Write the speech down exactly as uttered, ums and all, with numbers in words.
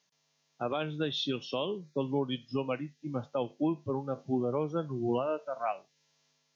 Abans d'eixir el sol, tot l'horitzó marítim està ocult per una poderosa nuvolada terral.